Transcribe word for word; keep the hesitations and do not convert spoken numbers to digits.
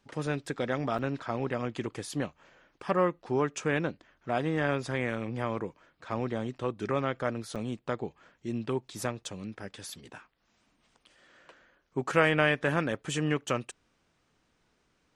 오 퍼센트가량 많은 강우량을 기록했으며 팔월, 구월 초에는 라니냐 현상의 영향으로 강우량이 더 늘어날 가능성이 있다고 인도 기상청은 밝혔습니다. 우크라이나에 대한 에프 십육 전투